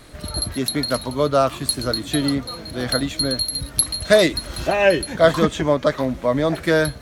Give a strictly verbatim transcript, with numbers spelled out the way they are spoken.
Jest piękna pogoda, wszyscy zaliczyli, dojechaliśmy. Hej! Hej! Każdy otrzymał taką pamiątkę.